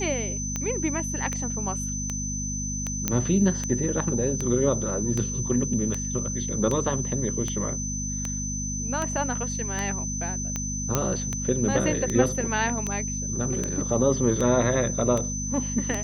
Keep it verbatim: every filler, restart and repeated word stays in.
ايه مين بيمثل اكشن في مصر؟ ما في ناس كتير، احمد عز وكريم عبد العزيز كلهم بيمثلوا اكشن. ده ناقص احمد حلمي يخش معاه. ناقص انا اخش معاهم فعلا. اه عشان فيلم ناقص بقى انت تمثل يظبط. معاهم اكشن. لا م- خلاص مش اه ها خلاص.